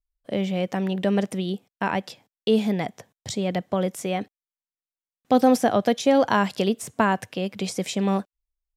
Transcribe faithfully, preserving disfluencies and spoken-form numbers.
že je tam někdo mrtvý a ať i hned přijede policie. Potom se otočil a chtěl jít zpátky, když si všiml,